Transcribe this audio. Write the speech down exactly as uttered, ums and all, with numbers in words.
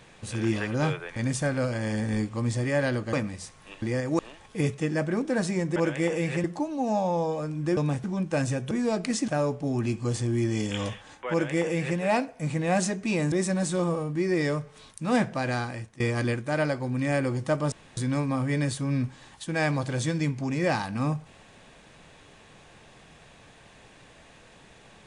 Sería, ¿verdad? En esa eh, comisaría de la localidad de Güemes. Este, la pregunta es la siguiente, porque en general, ¿cómo de tomas circunstancias debido a qué estado público ese video? Porque en general, en general se piensa, dicen esos videos, no es para este, alertar a la comunidad de lo que está pasando, sino más bien es un es una demostración de impunidad, ¿no?